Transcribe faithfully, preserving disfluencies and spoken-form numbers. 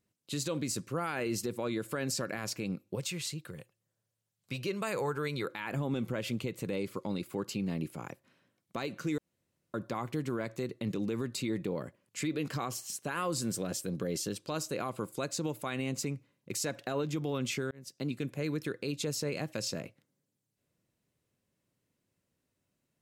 Just don't be surprised if all your friends start asking, what's your secret? Begin by ordering your at-home impression kit today for only fourteen ninety-five dollars. Bite Clear are doctor-directed and delivered to your door. Treatment costs thousands less than braces, plus they offer flexible financing, accept eligible insurance, and you can pay with your H S A F S A.